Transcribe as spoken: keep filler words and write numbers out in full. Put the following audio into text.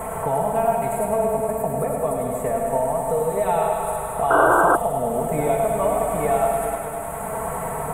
có gara thì sẽ hơi khoảng cách phòng bếp, và mình sẽ có tới uh, sáu phòng ngủ. Thì uh, trong đó thì uh,